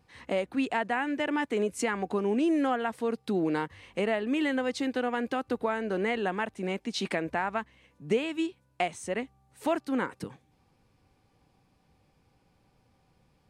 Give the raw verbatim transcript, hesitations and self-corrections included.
Eh, qui ad Andermatt iniziamo con un inno alla fortuna. Era il millenovecentonovantotto quando Nella Martinetti ci cantava "Devi essere fortunato".